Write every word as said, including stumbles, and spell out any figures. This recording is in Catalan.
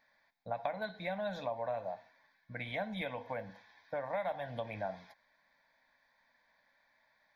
La part del piano és elaborada, brillant i eloqüent, però rarament dominant.